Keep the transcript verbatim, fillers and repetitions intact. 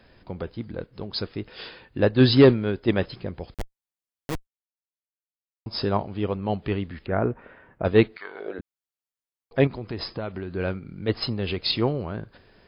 compatible. Donc ça fait la deuxième thématique importante, c'est l'environnement péribuccal, avec euh, incontestable de la médecine d'injection, hein,